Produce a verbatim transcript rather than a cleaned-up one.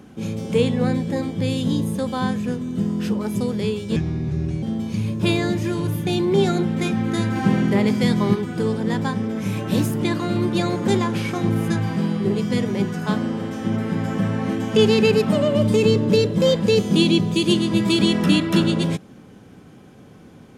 Des lointains pays sauvages, chaud ensoleillés. Et un jour s'est mis en tête d'aller faire un tour là-bas, espérant bien que la chance nous lui permettra.